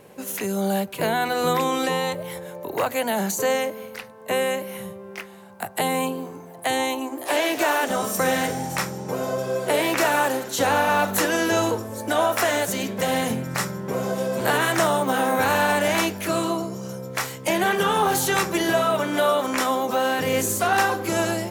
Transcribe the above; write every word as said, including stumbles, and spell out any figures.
I feel like kinda lonely, but what can I say? I ain't, ain't, ain't got no friends. Ain't got a job to lose, no fancy things. And I know my ride ain't cool, and I know I should be low, no, no, but it's all good.